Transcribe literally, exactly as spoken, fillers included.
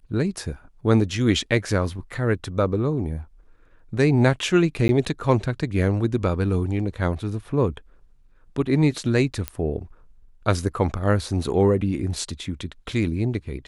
Later, when the Jewish exiles were carried to Babylonia, they naturally came into contact again with the Babylonian account of the flood, but in its later form, as the comparisons already instituted clearly indicate.